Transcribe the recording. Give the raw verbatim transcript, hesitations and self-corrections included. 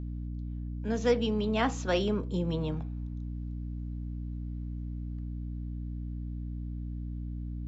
назови меня своим именем